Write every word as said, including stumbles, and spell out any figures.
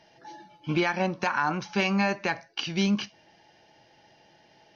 Während der Anfänge der Qing